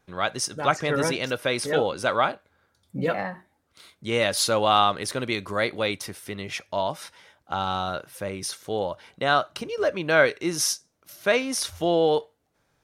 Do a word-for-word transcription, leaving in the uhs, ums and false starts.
right? This That's Black Panther's correct. The end of Phase yep. Four. Is that right? Yep. Yeah. Yeah. So um, it's going to be a great way to finish off uh, Phase Four. Now, can you let me know, is Phase Four